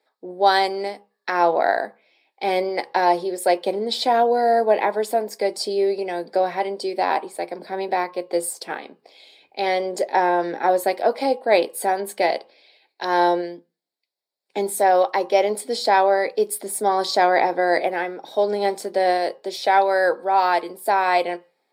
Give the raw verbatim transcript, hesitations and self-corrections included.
one hour. And uh, he was like, get in the shower, whatever sounds good to you, you know, go ahead and do that. He's like, I'm coming back at this time. And um, I was like, okay, great, sounds good. Um, and so I get into the shower. It's the smallest shower ever, and I'm holding onto the, the shower rod inside, and